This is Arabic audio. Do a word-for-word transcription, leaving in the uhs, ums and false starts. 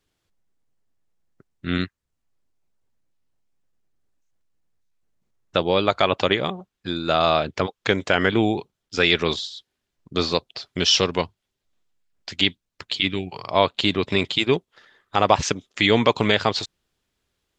امم طب اقول لك على طريقه، لا انت ممكن تعمله زي الرز بالظبط، مش شوربه. تجيب كيلو، اه كيلو اتنين كيلو. انا بحسب في يوم باكل مية وخمسة وستين